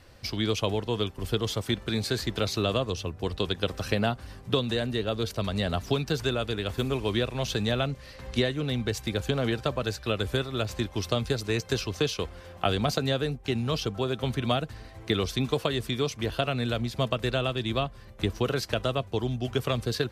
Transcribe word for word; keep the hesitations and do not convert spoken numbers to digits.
Subidos a bordo del crucero Safir Princess y trasladados al puerto de Cartagena, donde han llegado esta mañana. Fuentes de la delegación del Gobierno señalan que hay una investigación abierta para esclarecer las circunstancias de este suceso. Además, añaden que no se puede confirmar que los cinco fallecidos viajaran en la misma patera a la deriva que fue rescatada por un buque francés el